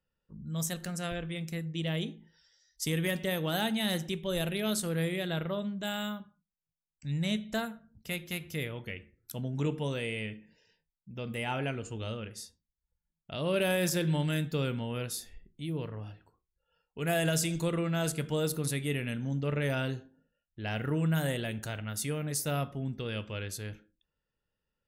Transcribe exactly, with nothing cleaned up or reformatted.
No se alcanza a ver bien qué dirá ahí. Sirviente de guadaña, del tipo de arriba, sobrevive a la ronda. Neta. ¿Qué, qué, qué? Ok. Como un grupo de... donde hablan los jugadores. Ahora es el momento de moverse. Y borró algo. Una de las cinco runas que puedes conseguir en el mundo real. La runa de la encarnación está a punto de aparecer.